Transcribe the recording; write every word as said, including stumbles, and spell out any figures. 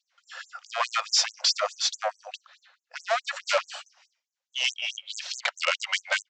doing the same stuff as Donald. It's not different stuff. You, you, you just got to make that